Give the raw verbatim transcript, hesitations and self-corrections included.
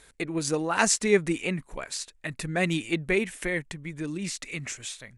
It was the last day of the inquest, and to many it bade fair to be the least interesting.